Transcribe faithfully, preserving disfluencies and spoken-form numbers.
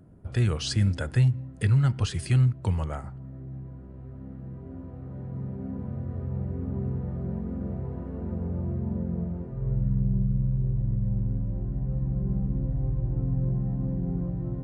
o siéntate en una posición cómoda.